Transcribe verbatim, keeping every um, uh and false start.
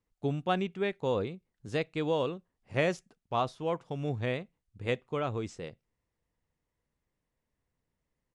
কোম্পানীটোৱে কয় যে কেৱল হেশ্বড পাছৱৰ্ডসমূহহে ভেদ কৰা হৈছে।